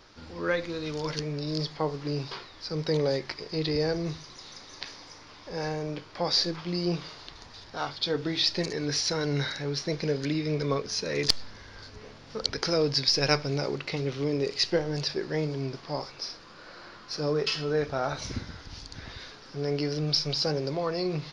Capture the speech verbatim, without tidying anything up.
regularly watering these, probably something like eight A M and possibly after a brief stint in the sun. I was thinking of leaving them outside. The clouds have set up and that would kind of ruin the experiment if it rained in the pots. So I'll wait till they pass and then give them some sun in the morning.